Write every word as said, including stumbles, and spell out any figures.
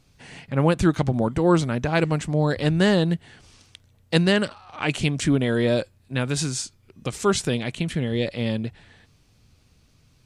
And I went through a couple more doors, and I died a bunch more. And then, and then I came to an area. Now, this is the first thing. I came to an area, and